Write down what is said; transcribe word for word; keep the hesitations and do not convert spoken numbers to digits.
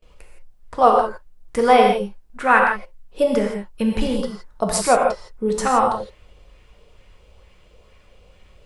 cloak, delay, drag, hinder, impede, obstruct, retard.